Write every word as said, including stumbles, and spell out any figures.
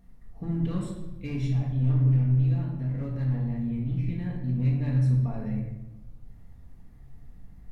Juntos, ella y Hombre Hormiga derrotan al alienígena y vengan a su padre.